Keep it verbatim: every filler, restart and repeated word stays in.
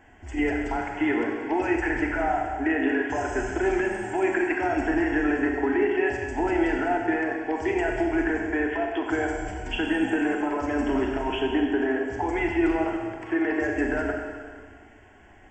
E activă. Voi critica legile foarte strâmbe, voi critica înțelegerile de culise, voi miza pe opinia publică, pe faptul că ședințele Parlamentului sau ședințele comisiilor se mediatizează.